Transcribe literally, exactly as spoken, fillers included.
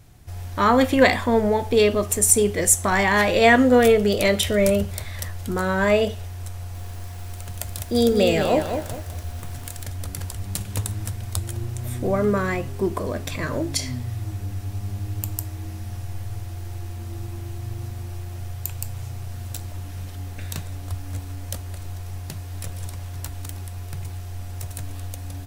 All of you at home won't be able to see this, but I am going to be entering my email, email. for my Google account.